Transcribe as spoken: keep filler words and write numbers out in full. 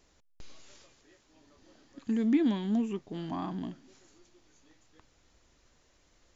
любимую музыку мамы